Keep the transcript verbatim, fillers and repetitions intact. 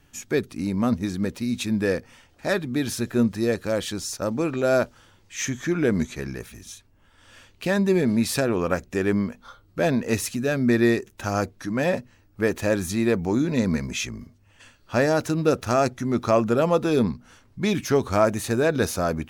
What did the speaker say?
müsbet iman hizmeti içinde her bir sıkıntıya karşı sabırla, şükürle mükellefiz. Kendimi misal olarak derim, ben eskiden beri tahakküme ve terzile boyun eğmemişim. Hayatımda tahakkümü kaldıramadığım birçok hadiselerle sabit